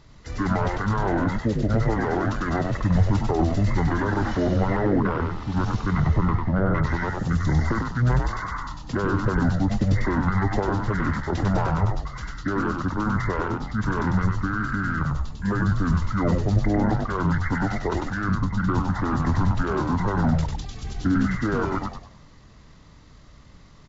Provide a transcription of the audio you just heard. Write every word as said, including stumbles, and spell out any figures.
De más senadores poco hemos hablado del tema porque hemos estado escuchando la reforma laboral, que es la que tenemos en este momento en la Comisión Séptima. La de salud, pues como ustedes bien lo saben, salió esta semana y habría que revisar si realmente eh, la intención con todo lo que han dicho los pacientes y las diferentes entidades de salud eh, se ha